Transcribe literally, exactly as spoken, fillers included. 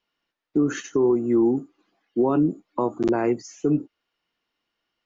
To show you one of life's simple